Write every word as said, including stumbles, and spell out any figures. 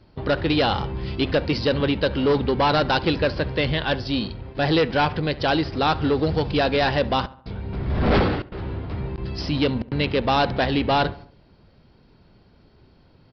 प्रक्रिया इकतीस जनवरी तक लोग दोबारा दाखिल कर सकते हैं अर्जी। पहले ड्राफ्ट में चालीस लाख लोगों को किया गया है बाहर। सीएम बनने के बाद पहली बार